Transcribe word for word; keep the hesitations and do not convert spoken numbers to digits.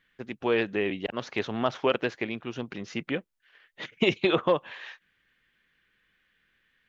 ese tipo de, de villanos que son más fuertes que él incluso en principio. Y digo,